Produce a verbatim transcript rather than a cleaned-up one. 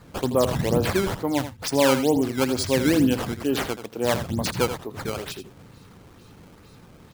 государству российскому, слава Богу, с благословения Святейшего Патриарха Московского Всероссийского.